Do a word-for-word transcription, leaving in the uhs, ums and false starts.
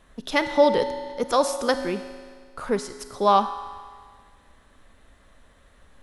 I can't hold it. It's all slippery. Curse its claw.